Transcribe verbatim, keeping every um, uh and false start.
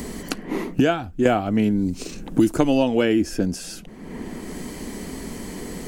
Yeah, yeah. I mean, we've come a long way since